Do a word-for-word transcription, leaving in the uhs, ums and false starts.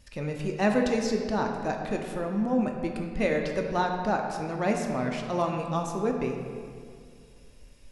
Kim, if you ever tasted duck that could for a moment be compared to the black ducks in the rice marsh along the Ossawippi,